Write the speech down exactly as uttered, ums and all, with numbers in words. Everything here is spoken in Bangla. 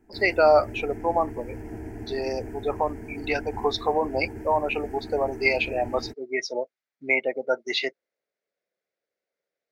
এটা আসলে প্রমাণ করে যে ও যখন ইন্ডিয়াতে খোঁজ খবর নেয় তখন আসলে বুঝতে পারে যে আসলে এম্বাসিতে গিয়েছিল মেয়েটাকে তার দেশে